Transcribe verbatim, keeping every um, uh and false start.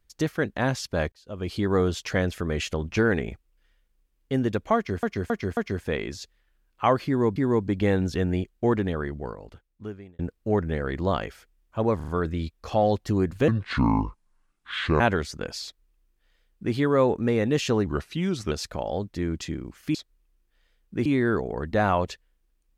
different aspects of a hero's transformational journey. In the departure, departure, departure phase, our hero, hero begins in the ordinary world, living an ordinary life. However, the call to adventure shatters this. The hero may initially refuse this call due to fear, the fear or doubt,